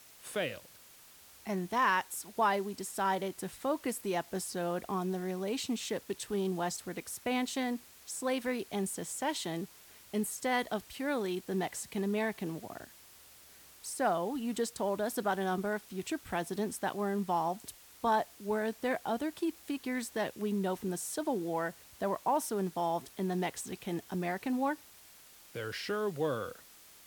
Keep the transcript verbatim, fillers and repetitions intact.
failed. And that's why we decided to focus the episode on the relationship between westward expansion, slavery, and secession, instead of purely the Mexican-American War. So, you just told us about a number of future presidents that were involved, but were there other key figures that we know from the Civil War that were also involved in the Mexican-American War? There sure were.